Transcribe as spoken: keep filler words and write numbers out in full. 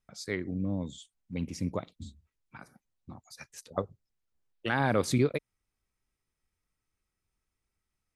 hace unos veinticinco años, más o menos. No, o sea, te estoy hablando. Claro, sí,